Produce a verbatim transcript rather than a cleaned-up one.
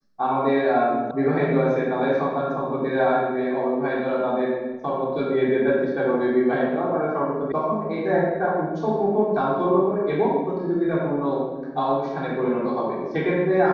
আমাদের আহ বিবাহিত আছে তাদের সন্তান সন্ততিরা আসবে, অবিবাহিতরা তাদের সর্বোচ্চ দিয়ে যে যার চেষ্টা করবে, বিবাহিতরাও তাদের সর্বোচ্চ দিয়ে- তখন এটা একটা উৎসব মুখর, চাঞ্চল্যকর এবং প্রতিযোগিতাপূর্ণ আহ, অনুষ্ঠানে পরিণত হবে। সেক্ষেত্রে